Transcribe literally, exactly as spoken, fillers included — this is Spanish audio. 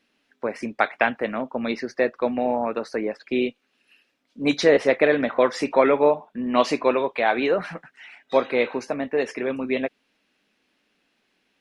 pues impactante, ¿no? Como dice usted, como Dostoyevsky, Nietzsche decía que era el mejor psicólogo, no psicólogo que ha habido, porque justamente describe muy bien la